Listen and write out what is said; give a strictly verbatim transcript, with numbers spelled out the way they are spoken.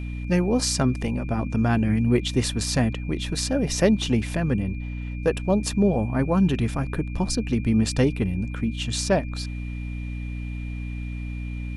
There was something about the manner in which this was said which was so essentially feminine that once more I wondered if I could possibly be mistaken in the creature's sex.